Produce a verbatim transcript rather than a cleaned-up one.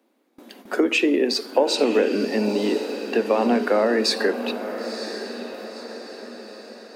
Kuchi is also written in the Devanagari script.